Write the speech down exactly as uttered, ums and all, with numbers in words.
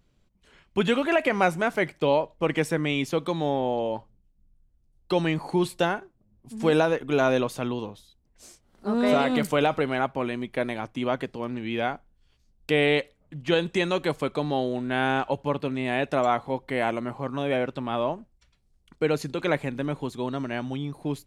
Pues yo creo que la que más me afectó, porque se me hizo como, como injusta, fue la de, la de los saludos. Okay. O sea, que fue la primera polémica negativa que tuve en mi vida. Que yo entiendo que fue como una oportunidad de trabajo que a lo mejor no debía haber tomado. Pero siento que la gente me juzgó de una manera muy injusta.